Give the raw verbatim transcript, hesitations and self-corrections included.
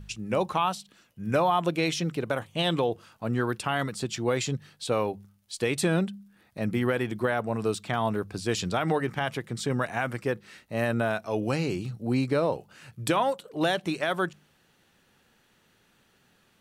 No cost, no obligation. Get a better handle on your retirement situation. So stay tuned and be ready to grab one of those calendar positions. I'm Morgan Patrick, consumer advocate, and uh, away we go. Don't let the ever